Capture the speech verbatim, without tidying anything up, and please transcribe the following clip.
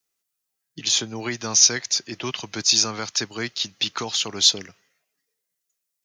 Il se nourrit d'insectes et d'autres petits invertébrés qu'il picore sur le sol.